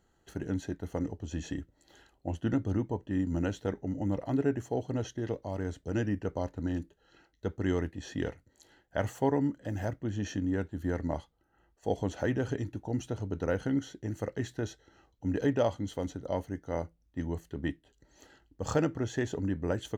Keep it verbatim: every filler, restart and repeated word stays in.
vir die insette van die oppositie. Ons doen 'n beroep op die minister om onder andere die volgende sleutelareas binne die departement te prioritiseer. Hervorm en herposisioneer die weermag volgens huidige en toekomstige bedreigings en vereistes om die uitdagings van Suid-Afrika die hoof te bied. Begin 'n proses om die beleidsverklaring